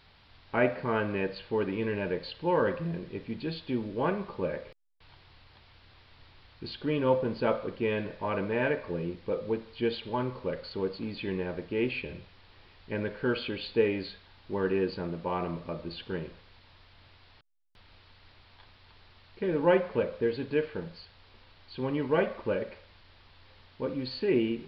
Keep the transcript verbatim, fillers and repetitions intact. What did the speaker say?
icon that's for the Internet Explorer again, if you just do one click, the screen opens up again automatically, but with just one click, so it's easier navigation, and the cursor stays where it is on the bottom of the screen. Okay, the right click, there's a difference. So when you right click, what you see